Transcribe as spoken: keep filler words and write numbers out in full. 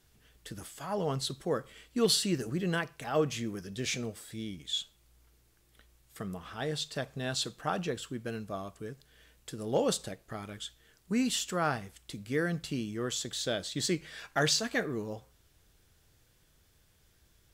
to the follow-on support, you'll see that we do not gouge you with additional fees. From the highest tech NASA projects we've been involved with to the lowest tech products, we strive to guarantee your success. You see, our second rule